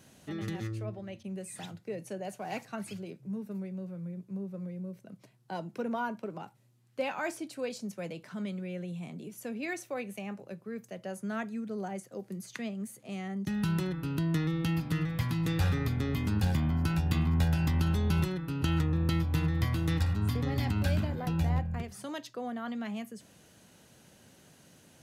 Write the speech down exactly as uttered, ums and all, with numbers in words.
and I have trouble making this sound good. So that's why I constantly move them, remove them, remove them, remove them. Um, put them on, put them off. There are situations where they come in really handy. So here's, for example, a groove that does not utilize open strings, and so when I play that like that, I have so much going on in my hands.